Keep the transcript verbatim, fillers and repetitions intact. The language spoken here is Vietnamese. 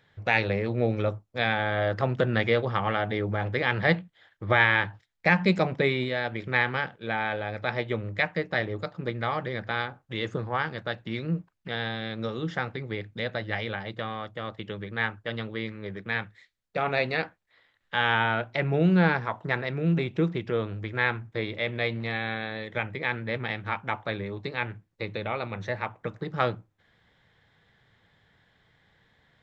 tài liệu nguồn lực, à, thông tin này kia của họ là đều bằng tiếng Anh hết. Và các cái công ty à, Việt Nam á là là người ta hay dùng các cái tài liệu, các thông tin đó để người ta địa phương hóa, người ta chuyển à, ngữ sang tiếng Việt để người ta dạy lại cho cho thị trường Việt Nam, cho nhân viên người Việt Nam. Cho nên nhá, à, em muốn à, học nhanh, em muốn đi trước thị trường Việt Nam thì em nên à, rành tiếng Anh để mà em học đọc tài liệu tiếng Anh, thì từ đó là mình sẽ học trực tiếp hơn.